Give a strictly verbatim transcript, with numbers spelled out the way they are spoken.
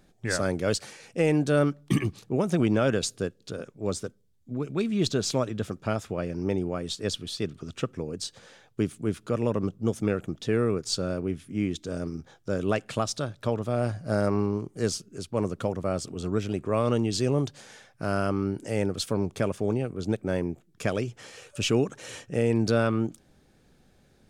yeah. saying goes. And um, one thing we noticed that uh, was that we, we've used a slightly different pathway in many ways, as we've said with the triploids. We've we've got a lot of North American material. It's uh, we've used um, the Lake Cluster cultivar um, as as one of the cultivars that was originally grown in New Zealand, um, and it was from California. It was nicknamed Cali for short, and um,